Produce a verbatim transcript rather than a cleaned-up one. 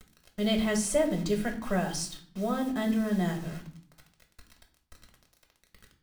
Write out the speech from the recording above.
And it has seven different crusts, one under another.